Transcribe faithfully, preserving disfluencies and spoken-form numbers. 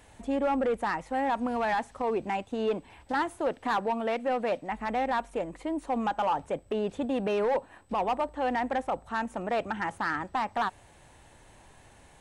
ที่ร่วมบริจาคช่วยรับมือไวรัสโควิด สิบเก้า ล่าสุดค่ะวง Red Velvet นะคะได้รับเสียงชื่นชมมาตลอดเจ็ดปีที่ดีบิวต์บอกว่าพวกเธอนั้นประสบความสำเร็จมหาศาลแต่กลับ